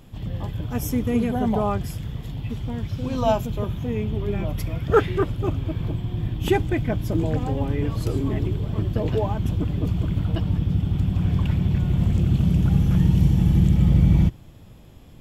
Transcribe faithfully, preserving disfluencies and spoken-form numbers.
I see they have the dogs. We left her. We left her. She'll pick up some old boys soon anyway. So what?